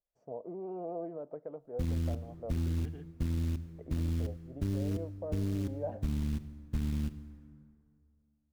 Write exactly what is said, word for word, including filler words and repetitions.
Så, uy, me ataca los primeros que están más rápido. Grité, grité por mi vida.